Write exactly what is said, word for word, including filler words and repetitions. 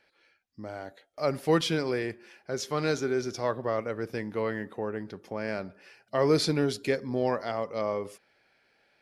Mac. Unfortunately, as fun as it is to talk about everything going according to plan, our listeners get more out of